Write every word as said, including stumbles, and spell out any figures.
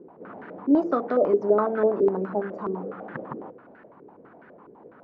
Mee soto is well known in my hometown.